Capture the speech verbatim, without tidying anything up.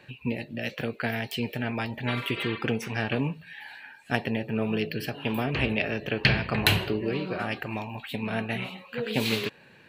nè đại trâu ca chiên thanh nam bánh thanh nam chu chu kêu sừng hà rấm ai tên này tên nôm lấy tu sắp nhầm bán hay nè trâu ca cầm mỏng tu với và ai cầm mỏng một nhầm bán đây các nhầm miền